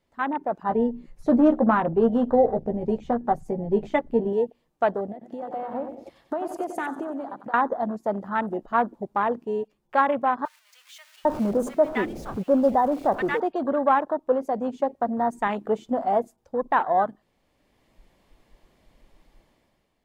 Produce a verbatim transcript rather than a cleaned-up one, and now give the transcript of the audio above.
थाना प्रभारी सुधीर कुमार बेगी को उप निरीक्षक पद से निरीक्षक के लिए पदोन्नत किया गया है। वहीं इसके साथ ही उन्हें अपराध अनुसंधान विभाग भोपाल के कार्यवाहक निरीक्षक की जिम्मेदारी सौंपी गई कि गुरुवार को पुलिस अधीक्षक पन्ना साई कृष्ण एस थोटा और